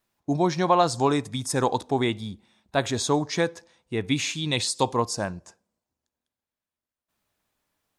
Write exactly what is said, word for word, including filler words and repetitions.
Umožňovala zvolit vícero odpovědí, takže součet je vyšší než sto procent.